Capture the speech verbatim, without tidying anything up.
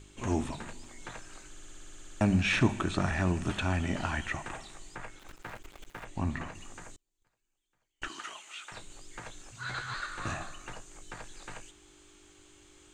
over, and shook as I held the tiny eye drop. One drop. Two drops. There.